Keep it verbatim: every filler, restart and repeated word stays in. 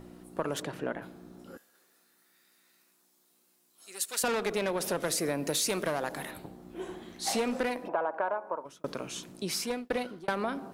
por los que aflora. Y después algo que tiene vuestro presidente, siempre da la cara. Siempre da la cara por vosotros y siempre llama